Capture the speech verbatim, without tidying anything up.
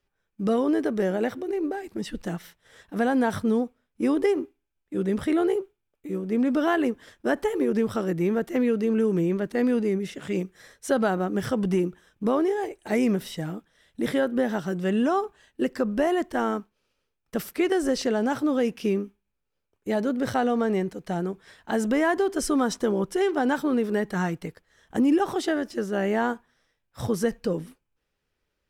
בואו נדבר על איך בונים בית משותף. אבל אנחנו יהודים, יהודים חילונים, יהודים ליברליים, ואתם יהודים חרדים, ואתם יהודים לאומיים, ואתם יהודים משיחיים, סבבה, מכבדים. בואו נראה, האם אפשר לחיות ביחד, ולא לקבל את התפקיד הזה של אנחנו ריקים, יהדות בכלל לא מעניינת אותנו, אז ביהדות עשו מה שאתם רוצים, ואנחנו נבנה את ההייטק. אני לא חושבת שזה היה חוזה טוב.